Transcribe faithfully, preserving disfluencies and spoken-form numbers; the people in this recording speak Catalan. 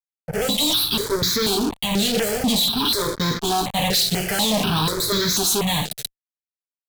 El Consell lliura un discurs al poble per explicar les raons de l'assassinat.